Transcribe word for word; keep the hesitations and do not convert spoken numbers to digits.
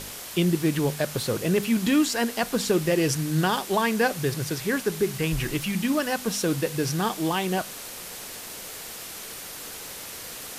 individual episode. And if you do an episode that is not lined up, businesses, here's the big danger. If you do an episode that does not line up